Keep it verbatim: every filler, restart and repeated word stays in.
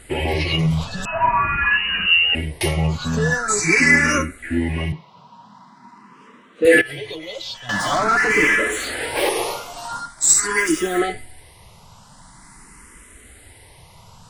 Make a wish, that's all I can do. Alright, human.